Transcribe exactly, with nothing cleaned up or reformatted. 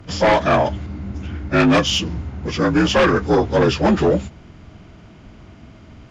thaw out. And that's what's going to be inside of it, or at least one tool.